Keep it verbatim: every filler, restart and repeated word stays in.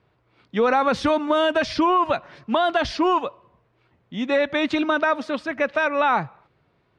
E orava, Senhor, manda chuva, manda chuva. E de repente ele mandava o seu secretário lá.